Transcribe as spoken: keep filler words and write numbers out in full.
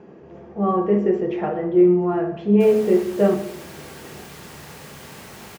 Wow, this is a challenging one. P A system.